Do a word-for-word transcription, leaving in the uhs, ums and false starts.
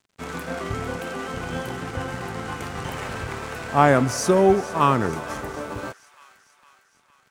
I am so honored